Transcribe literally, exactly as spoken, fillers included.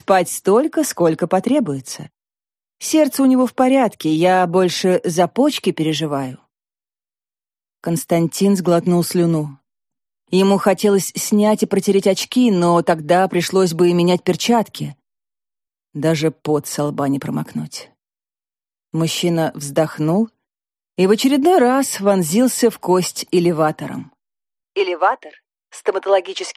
Спать столько, сколько потребуется. Сердце у него в порядке, я больше за почки переживаю». Константин сглотнул слюну. Ему хотелось снять и протереть очки, но тогда пришлось бы и менять перчатки. Даже пот со лба не промокнуть. Мужчина вздохнул и в очередной раз вонзился в кость элеватором. Элеватор — стоматологический